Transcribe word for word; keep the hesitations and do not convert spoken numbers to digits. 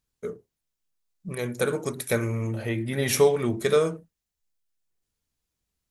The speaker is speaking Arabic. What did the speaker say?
يعني تقريبا كنت كان هيجيلي شغل وكده.